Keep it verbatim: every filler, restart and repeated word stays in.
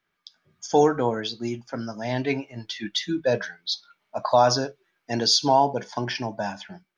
Four doors lead from the landing into two bedrooms, a closet, and a small but functional bathroom.